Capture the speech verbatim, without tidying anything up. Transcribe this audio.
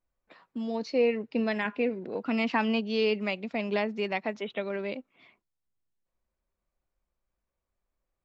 মুছের কিংবা নাকের ওখানে সামনে গিয়ে ম্যাগনিফাইং গ্লাস দিয়ে দেখার চেষ্টা করবে।